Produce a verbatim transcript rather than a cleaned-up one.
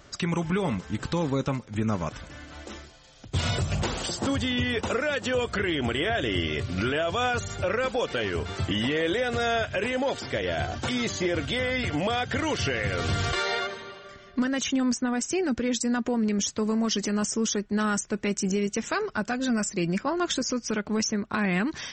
С кем рублем и кто в этом виноват? В студии «Радио Крым Реалии» для вас работают Елена Римовская и Сергей Макрушин. Мы начнем с новостей, но прежде напомним, что вы можете нас слушать на сто пять и девять эф эм, а также на средних волнах шестьсот сорок восемь а эм.